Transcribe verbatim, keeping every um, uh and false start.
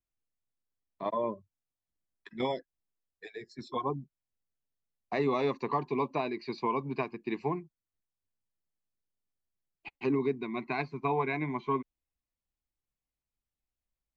اه، اللي هو الاكسسوارات. ايوه ايوه افتكرت، اللي هو بتاع الاكسسوارات بتاعت التليفون. حلو جدا، ما انت عايز تطور يعني المشروع.